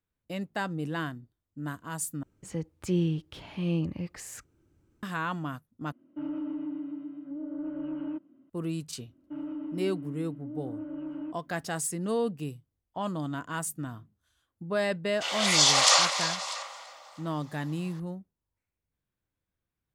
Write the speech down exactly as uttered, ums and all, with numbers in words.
Inter Milan na Arsenal. It's a D. Kane X. Aha ama maka pụrụ iche n'egwuregwu bọọlụ, ọkachasị n'oge ọ nọ na Arsenal, bụ ebe ọ nyere aka n'ọganihu